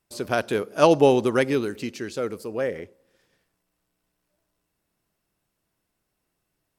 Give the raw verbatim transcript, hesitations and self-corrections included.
must have had to elbow the regular teachers out of the way.